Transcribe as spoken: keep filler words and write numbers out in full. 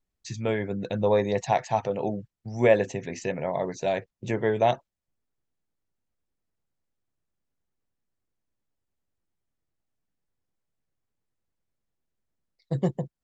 his move and, and the way the attacks happen are all relatively similar, I would say. Would you agree with that?